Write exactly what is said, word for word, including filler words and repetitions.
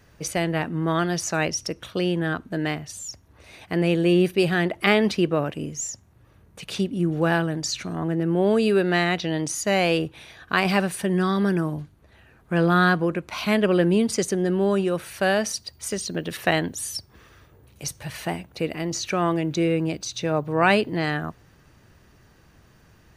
They send out monocytes to clean up the mess. And they leave behind antibodies to keep you well and strong. And the more you imagine and say, I have a phenomenal, reliable, dependable immune system, the more your first system of defense is perfected and strong and doing its job right now.